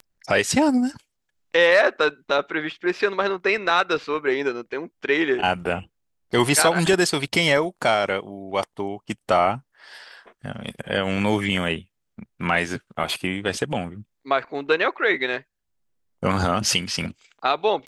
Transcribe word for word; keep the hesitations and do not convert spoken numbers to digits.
Sai esse ano, né? É, tá, tá previsto pra esse ano, mas não tem nada sobre ainda, não tem um trailer. Nada. Eu vi só um dia Caraca, desse, eu vi quem é o cara, o ator que tá. É é um novinho aí. Mas eu acho que vai ser bom, viu? mas com o Daniel Craig, né? Aham, sim, sim. Ah, bom,